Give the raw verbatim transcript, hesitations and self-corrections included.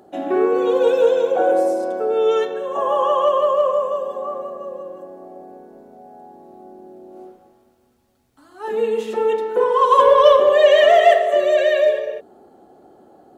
I should go.